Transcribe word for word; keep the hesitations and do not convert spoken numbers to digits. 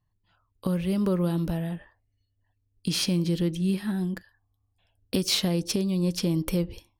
orurembo rwa Mbarara, ishengyero ry'eihanga, ekishaayi ky'enyonyi eky'Entebbe.